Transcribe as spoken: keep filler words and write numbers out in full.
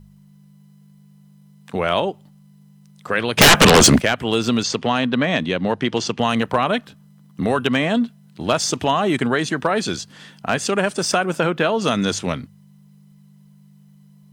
Well, cradle of capitalism. Capitalism is supply and demand. You have more people supplying a product, more demand, less supply, you can raise your prices. I sort of have to side with the hotels on this one.